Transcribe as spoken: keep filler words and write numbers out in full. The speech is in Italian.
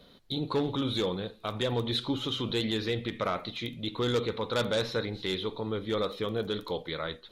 In conclusione, abbiamo discusso su degli esempi pratici di quello che potrebbe essere inteso come violazione del copyright.